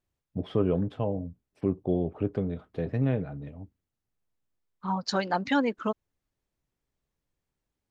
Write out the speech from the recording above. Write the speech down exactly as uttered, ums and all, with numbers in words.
목소리 엄청 굵고 그랬던 게 갑자기 생각이 나네요. 아, 저희 남편이 그런